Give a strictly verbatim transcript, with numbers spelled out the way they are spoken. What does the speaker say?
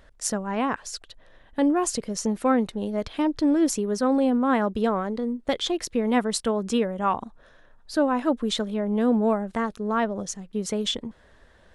So I asked, and Rusticus informed me that Hampton Lucy was only a mile beyond, and that Shakespeare never stole deer at all. So I hope we shall hear no more of that libelous accusation.